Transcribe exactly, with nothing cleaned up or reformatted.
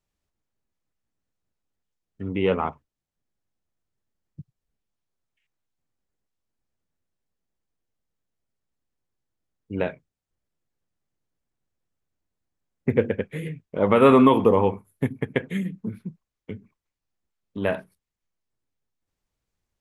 بيلعب. لا. بدأنا نغدر اهو. لا.